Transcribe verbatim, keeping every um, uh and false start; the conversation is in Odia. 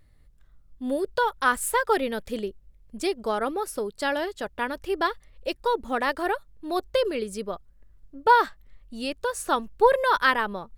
ମୁଁ ତ ଆଶା କରିନଥିଲି ଯେ ଗରମ ଶୌଚାଳୟ ଚଟାଣ ଥିବା ଏକ ଭଡ଼ା ଘର ମୋତେ ମିଳିଯିବ। ବାଃ, ୟେ ତ ସମ୍ପୂର୍ଣ୍ଣ ଆରାମ!